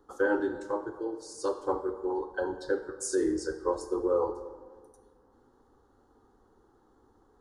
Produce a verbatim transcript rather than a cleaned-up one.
found in tropical, subtropical and temperate seas across the world.